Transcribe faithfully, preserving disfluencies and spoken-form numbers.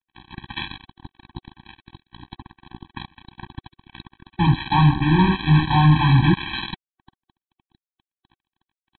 and on there and on on this